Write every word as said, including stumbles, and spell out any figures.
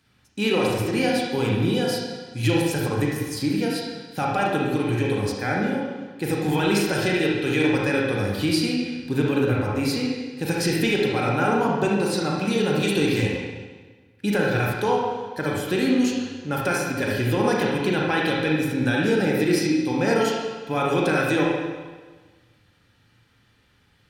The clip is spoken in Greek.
Ήρωας της Τρίας, ο Ενίας, γιος της Αφροδίτης της ίδιας, θα πάρει το μικρό του γιο τον Ασκάνιο και θα κουβαλήσει στα χέρια του τον γέρο πατέρα του τον Αγχύση, που δεν μπορεί να περπατήσει, και θα ξεφύγει από το παρανάλωμα μπαίνοντας σε ένα πλοίο να βγει στο Αιγαίο. Ήταν γραφτό κατά τους Τρίλους να φτάσει στην Καρχιδόνα και από εκεί να πάει και απέναντι στην Ιταλία να ιδρύσει το μέρος που αργότερα δύο